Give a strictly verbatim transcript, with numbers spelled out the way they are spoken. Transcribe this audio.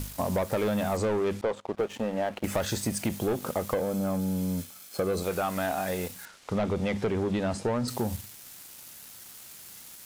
batalióne Azov je to skutočne nejaký fašistický pluk, ako o ňom sa dozvedáme aj tu od niektorých ľudí na Slovensku?